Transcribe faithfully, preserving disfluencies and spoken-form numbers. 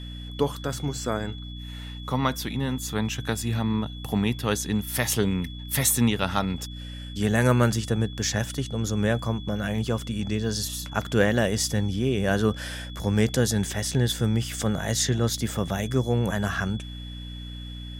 Doch, das muss sein. Kommen wir zu Ihnen, Sven Schöcker. Sie haben Prometheus in Fesseln, fest in Ihrer Hand. Je länger man sich damit beschäftigt, umso mehr kommt man eigentlich auf die Idee, dass es aktueller ist denn je. Also Prometheus in Fesseln ist für mich von Aeschylus die Verweigerung einer Hand.